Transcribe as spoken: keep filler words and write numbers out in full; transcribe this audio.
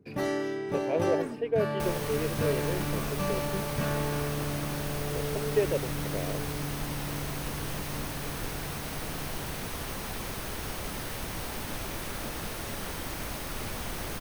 다음으로 한 세 가지 정도의 흔적에는 현대 자동차가